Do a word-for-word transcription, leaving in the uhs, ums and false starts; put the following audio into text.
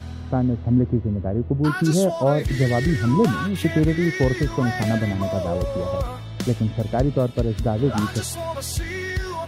पाकिस्तान ने हमले की जिम्मेदारी कबूल की है और जवाबी हमले में सिक्योरिटी फोर्सेस को निशाना बनाने का दावा किया है, लेकिन सरकारी तौर पर इस दावे की